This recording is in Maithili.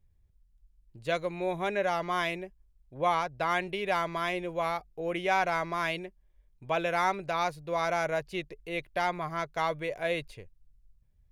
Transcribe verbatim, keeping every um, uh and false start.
जगमोहन रामायण वा दाण्डि रामायण वा ओड़िआ रामायण बलराम दास द्वारा रचित एकटा महाकाव्य अछि।